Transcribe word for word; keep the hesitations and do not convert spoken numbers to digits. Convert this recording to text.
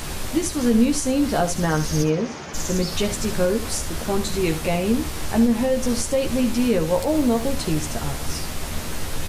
This was a new scene to us mountaineers. The majestic oaks, the quantity of game, and the herds of stately deer were all novelties to us.